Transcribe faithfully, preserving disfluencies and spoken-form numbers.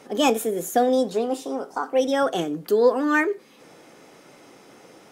Again, this is the Sony Dream Machine with clock radio and dual alarm.